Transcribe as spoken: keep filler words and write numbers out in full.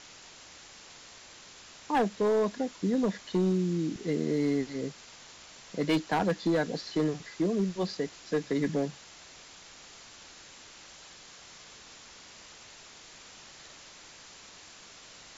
Ah, eu tô tranquilo, eu fiquei é, é, deitado aqui assistindo um filme. E você, o que você fez de bom?